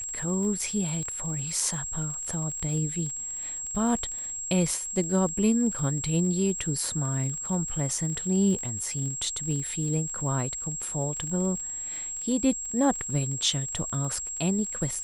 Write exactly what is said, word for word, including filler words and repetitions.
coals he had for his supper, thought Davy. But as the goblin continued to smile complacently and seemed to be feeling quite comfortable, he did not venture to ask any questions.